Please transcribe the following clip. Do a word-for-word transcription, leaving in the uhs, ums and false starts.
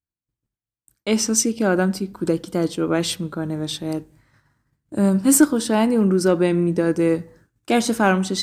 احساسی که آدم توی کودکی تجربهش میکنه و شاید حس خوشایندی اون روزا بهم میداده، گرچه فراموشش